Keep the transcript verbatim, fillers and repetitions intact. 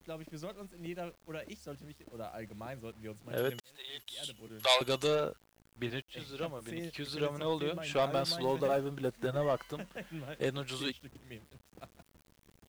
glaube ich, wir sollten uns in jeder, oder ich sollte mich, oder allgemein sollten wir uns mal evet. in die Erde buddeln. Dalgada bin üç yüz lira mı? bin iki yüz lira mı ne oluyor? Şu an ben Slow Drive'ın biletlerine baktım. En ucuzu